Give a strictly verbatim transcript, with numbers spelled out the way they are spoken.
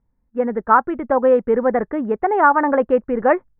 எனது காப்பீட்டுத் தொகையை பெறுவதற்கு எத்தனை ஆவணங்களை கேட்பீர்கள்?